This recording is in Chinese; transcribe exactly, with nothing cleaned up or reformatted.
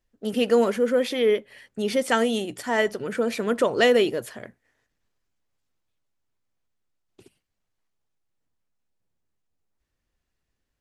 你可以跟我说说是你是想以猜怎么说什么种类的一个词儿？